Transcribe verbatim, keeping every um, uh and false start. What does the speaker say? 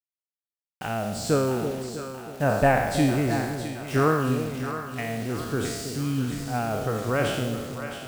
Um, so, uh, back to his journey and his perceived uh, progression